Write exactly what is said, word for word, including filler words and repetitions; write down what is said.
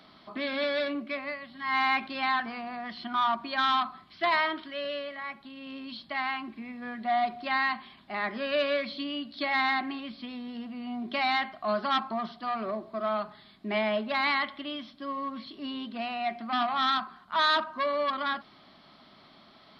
Pünkösnek jelös napja, Szent Lélek Isten küldetje, erősítse mi szívünket az apostolokra, melyet Krisztus ígért vala, akkor a